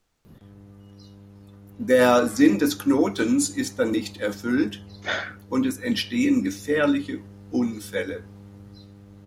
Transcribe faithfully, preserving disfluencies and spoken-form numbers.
Der Sinn des Knotens ist dann nicht erfüllt und es entstehen gefährliche Unfälle.